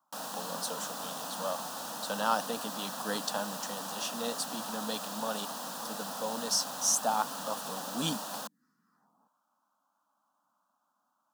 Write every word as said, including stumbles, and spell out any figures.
on social media as well. So now I think it'd be a great time to transition it, speaking of making money, to the bonus stock of the week.